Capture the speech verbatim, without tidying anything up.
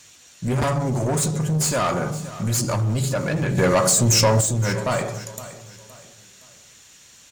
Wir haben große Potenziale, wir sind auch nicht am Ende der Wachstumschancen weltweit.